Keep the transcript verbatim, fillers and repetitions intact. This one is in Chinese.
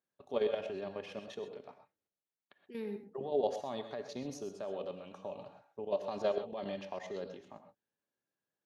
过一段时间会生锈，对吧？嗯，如果我放一块金子在我的门口呢？如果放在外面潮湿的地方，